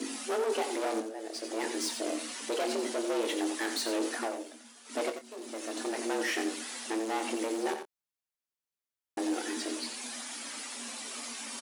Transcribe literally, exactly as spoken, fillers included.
When we get beyond the limits of the atmosphere, we get into the region of absolute cold. They get acute with atomic motion, and there can be no atoms.